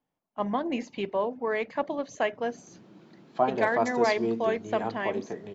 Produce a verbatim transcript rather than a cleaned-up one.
Among these people were a couple of cyclists, Find a gardener who I employed sometimes,